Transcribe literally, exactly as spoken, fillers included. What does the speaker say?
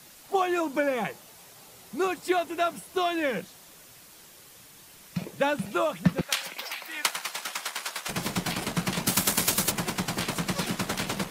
Понял, блядь? Ну чё ты там стонешь? Да сдохни ты там!